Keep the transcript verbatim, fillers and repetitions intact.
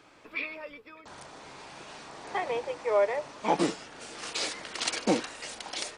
Hey, how you doing? Hi, may I take your order?